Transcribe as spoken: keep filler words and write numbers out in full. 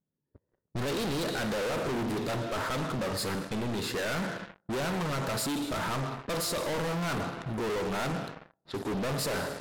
Nilai ini adalah perwujudan paham kebangsaan Indonesia yang mengatasi paham perseorangan, golongan, suku bangsa